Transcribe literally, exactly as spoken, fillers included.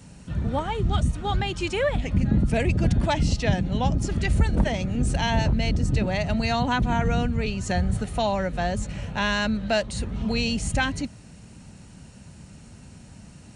Why? What's what made you do it? Very good question. Lots of different things uh, made us do it, and we all have our own reasons, the four of us. Um, but we started